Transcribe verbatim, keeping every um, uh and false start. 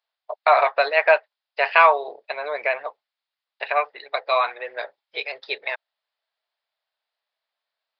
เปล่าครับ ตอนแรกก็จะเข้าอันนั้นเหมือนกันครับ จะเข้าศิลปากรเป็นแบบเอกอังกฤษเนี่ย